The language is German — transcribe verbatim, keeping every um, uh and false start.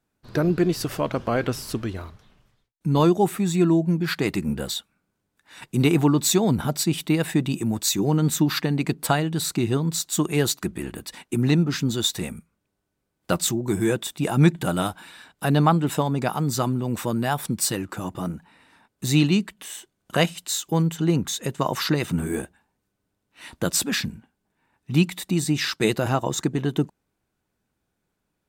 dann bin ich sofort dabei, das zu bejahen. Neurophysiologen bestätigen das. In der Evolution hat sich der für die Emotionen zuständige Teil des Gehirns zuerst gebildet, im limbischen System. Dazu gehört die Amygdala, eine mandelförmige Ansammlung von Nervenzellkörpern. Sie liegt rechts und links, etwa auf Schläfenhöhe. Dazwischen liegt die sich später herausgebildete